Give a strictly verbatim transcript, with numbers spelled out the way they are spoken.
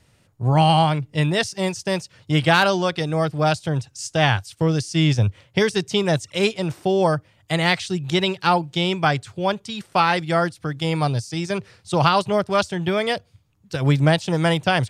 Wrong. In this instance, you got to look at Northwestern's stats for the season. Here's a team that's eight and four and actually getting outgained by twenty-five yards per game on the season. So how's Northwestern doing it? We've mentioned it many times.